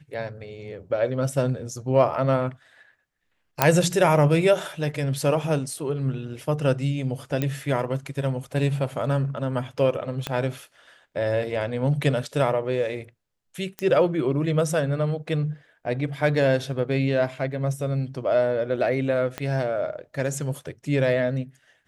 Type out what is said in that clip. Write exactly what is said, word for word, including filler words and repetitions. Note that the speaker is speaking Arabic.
يعني بقالي مثلا اسبوع انا عايز اشتري عربية، لكن بصراحة السوق الم- الفترة دي مختلف، في عربيات كتيرة مختلفة، فانا انا محتار، انا مش عارف. آه يعني ممكن اشتري عربية ايه؟ في كتير قوي بيقولوا لي مثلا ان انا ممكن اجيب حاجة شبابية، حاجة مثلا تبقى للعيلة، فيها كراسي مخت كتيرة يعني.